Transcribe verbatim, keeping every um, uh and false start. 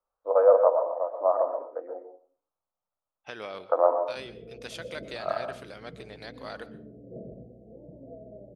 صغيرة طبعا، اسمها رمل الفيوم. حلو قوي. تمام. طيب انت شكلك يعني عارف الاماكن هناك وعارف.